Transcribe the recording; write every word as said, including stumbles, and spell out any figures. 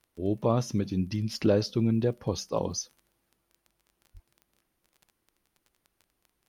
Europas mit den Dienstleistungen der Post aus.